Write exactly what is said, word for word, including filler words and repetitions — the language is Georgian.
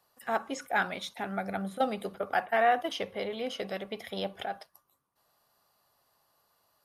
აპის კამეჩთან, მაგრამ ზომით უფრო პატარაა და შეფერილია შედარებით ღია ფრად.